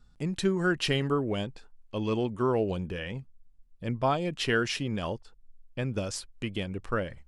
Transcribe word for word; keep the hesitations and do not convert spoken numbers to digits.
Into her chamber went a little girl one day, and by a chair she knelt, and thus began to pray.